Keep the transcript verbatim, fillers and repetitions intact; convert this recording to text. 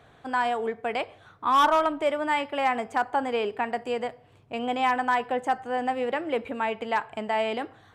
നായ ഉൾപ്പെടെ ആറോളം തെരുവ് നായ്ക്കളെയാണ് ചത്ത നിലയിൽ കണ്ടെത്തിയത്. എങ്ങനെയാണ് നായ്ക്കൾ ചത്തതെന്ന വിവരം ലഭ്യമായിട്ടില്ല. എന്തായാലും